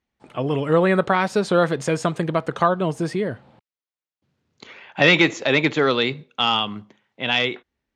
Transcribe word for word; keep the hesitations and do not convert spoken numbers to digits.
a little early in the process, or if it says something about the Cardinals this year. I think it's I think it's early, um, and I